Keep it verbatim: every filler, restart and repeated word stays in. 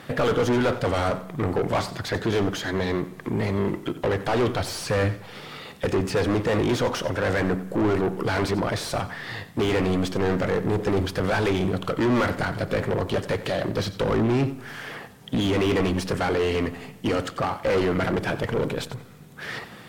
Että oli tosi yllättävää niin vastatakseen kysymykseen, niin, niin oli tajuta se, että itse asiassa miten isoksi on revennyt kuilu länsimaissa niiden ihmisten ympäri, niiden ihmisten väliin, jotka ymmärtää, mitä teknologia tekee ja miten se toimii, ja niiden ihmisten väliin, jotka ei ymmärrä mitään teknologiasta.